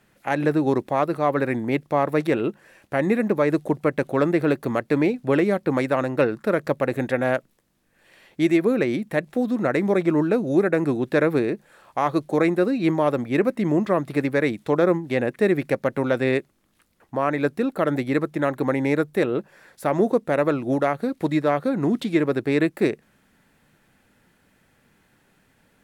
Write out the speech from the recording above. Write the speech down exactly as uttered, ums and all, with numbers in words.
அல்லது ஒரு பாதுகாவலரின் மேற்பார்வையில் பன்னிரண்டு வயதுக்குட்பட்ட குழந்தைகளுக்கு மட்டுமே விளையாட்டு மைதானங்கள் திறக்கப்படுகின்றன. இதேவேளை தற்போது நடைமுறையில் உள்ள ஊரடங்கு உத்தரவு ஆக குறைந்தது இம்மாதம் இருபத்தி மூன்றாம் தேதி வரை தொடரும் என தெரிவிக்கப்பட்டுள்ளது. மாநிலத்தில் கடந்த இருபத்தி நான்கு மணி நேரத்தில் சமூக பரவல் ஊடாக புதிதாக நூற்றி இருபது பேருக்கு